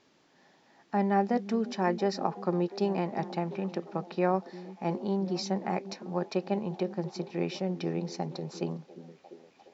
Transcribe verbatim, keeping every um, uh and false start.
Another two charges of committing and attempting to procure an indecent act were taken into consideration during sentencing.